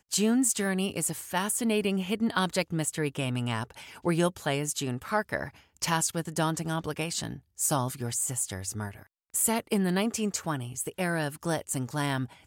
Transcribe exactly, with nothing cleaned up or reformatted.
June's Journey is a fascinating hidden object mystery gaming app where you'll play as June Parker, tasked with a daunting obligation: solve your sister's murder. Set in the nineteen twenties, the era of glitz and glam,